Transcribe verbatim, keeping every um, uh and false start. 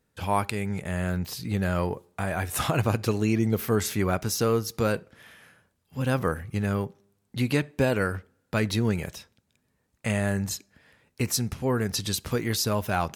talking, and, you know, I, I've thought about deleting the first few episodes, but whatever, you know, you get better by doing it. And it's important to just put yourself out